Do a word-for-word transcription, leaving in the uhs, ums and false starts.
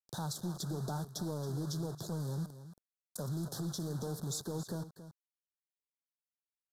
past week to go back to our original plan of me preaching in both Muskoka